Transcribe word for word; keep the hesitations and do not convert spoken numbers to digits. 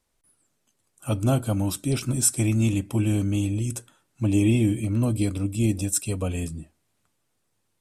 Однако мы успешно искоренили полиомиелит, малярию и многие другие детские болезни.